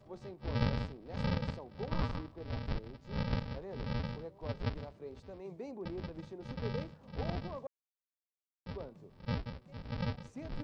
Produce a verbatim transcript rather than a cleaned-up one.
Você encontra assim, nessa versão com o zíper na frente, tá vendo? O recorte aqui na frente também, bem bonita, vestindo super bem, ou com agora quanto? cento e